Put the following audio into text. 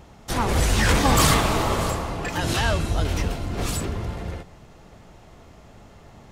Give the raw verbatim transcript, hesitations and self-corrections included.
A malfunction.